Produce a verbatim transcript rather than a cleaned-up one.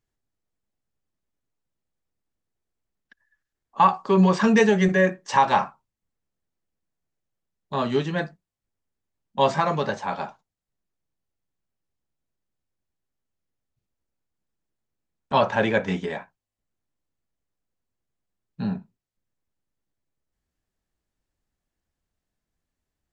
아, 그 뭐 상대적인데 작아. 어, 요즘엔 어, 사람보다 작아. 어, 다리가 네 개야. 음.